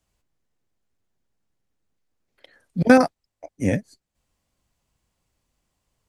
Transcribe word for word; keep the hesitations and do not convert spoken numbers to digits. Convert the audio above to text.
Well yes.